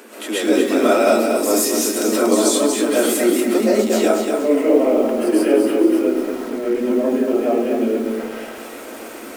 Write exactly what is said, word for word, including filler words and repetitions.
Tu es malade, voici cette intervention super Philippe Gaïa. Bonjour à tous et à toutes. Je vais vous demander de regarder le